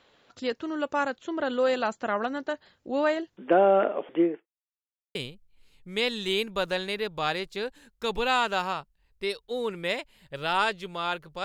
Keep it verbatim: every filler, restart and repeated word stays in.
اقلیتونو لپاره څومره لویه لاسته راوړنه ده وویل دا में लेन बदलने दे बारे च घबरा दा हा ते हून में राजमार्ग पर